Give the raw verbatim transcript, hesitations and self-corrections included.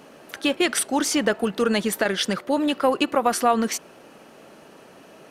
экскурсии да культурна-гістарычных помнікаў і праваслаўных